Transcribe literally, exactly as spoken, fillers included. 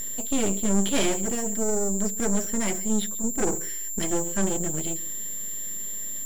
É que é, que é um quebra do, dos promocionais que a gente comprou. Mas eu falei, não, a gente